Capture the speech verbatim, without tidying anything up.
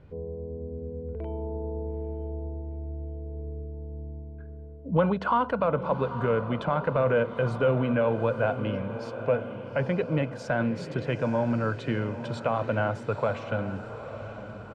When we talk about a public good, we talk about it as though we know what that means. But I think it makes sense to take a moment or two to stop and ask the question,